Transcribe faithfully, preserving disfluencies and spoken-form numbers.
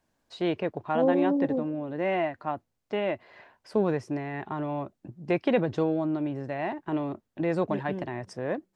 し、結構体に合ってるとおー、思うので、買って、そうですね、あの、できれば常温の水で、あの、冷蔵庫に入ってうんうん。ないやつ。